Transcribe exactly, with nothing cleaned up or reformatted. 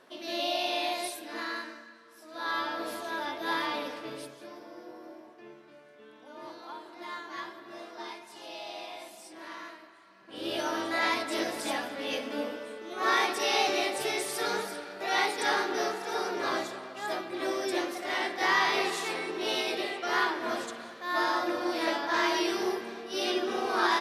Небесна, славу слагали Христу, но в домах было тесно, и Он родился в хлебу. Младенец Иисус рожден был в ту ночь, чтоб людям, страдающим в мире, помочь. Хвалу я пою Ему